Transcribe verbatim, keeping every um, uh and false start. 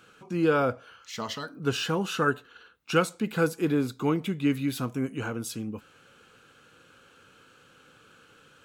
The uh, shell shark? The shell shark, just because it is going to give you something that you haven't seen before.